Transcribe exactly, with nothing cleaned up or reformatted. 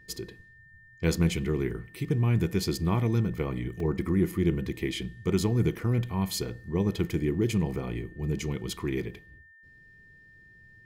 listed. As mentioned earlier, keep in mind that this is not a limit value or degree of freedom indication, but is only the current offset relative to the original value when the joint was created.